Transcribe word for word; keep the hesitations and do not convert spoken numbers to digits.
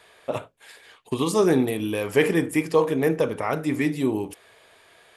خصوصا ان ال- فكره تيك توك ان انت بتعدي فيديو